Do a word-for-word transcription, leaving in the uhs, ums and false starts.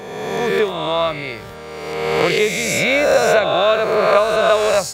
o teu nome, porque visitas agora por causa da oração